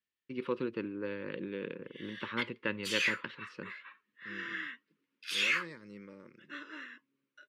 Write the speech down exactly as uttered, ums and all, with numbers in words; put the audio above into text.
تيجي فترة ال ال الامتحانات التانية اللي هي بتاعة آخر السنة. إمم، إمم. هو أنا يعني ما